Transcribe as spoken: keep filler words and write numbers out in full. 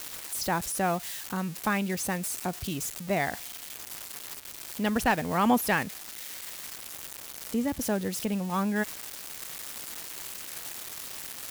stuff. So um, find your sense of peace there. Number seven, we're almost done. These episodes are just getting longer.